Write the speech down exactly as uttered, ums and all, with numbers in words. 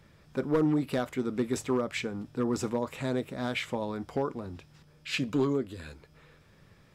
that one week after the biggest eruption, there was a volcanic ashfall in Portland. She blew again.